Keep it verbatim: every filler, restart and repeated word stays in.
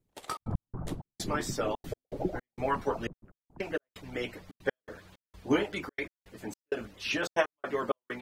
myself, and more importantly, anything that I can make better. Wouldn't it be great if instead of just having my doorbell ringing